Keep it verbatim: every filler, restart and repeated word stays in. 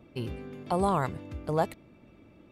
alarm, elect